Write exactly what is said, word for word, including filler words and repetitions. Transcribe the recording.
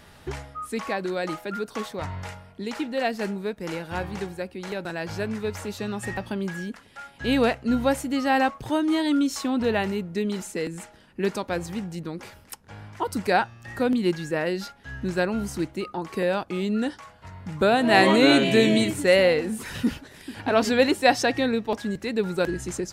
C'est cadeau, allez, faites votre choix. L'équipe de la Jade Move Up, elle est ravie de vous accueillir dans la Jade Move Up Session en cet après-midi. Et ouais, nous voici déjà à la première émission de l'année deux mille seize. Le temps passe vite, dis donc. En tout cas, comme il est d'usage, nous allons vous souhaiter en chœur une bonne année deux mille seize. Alors je vais laisser à chacun l'opportunité de vous adresser ses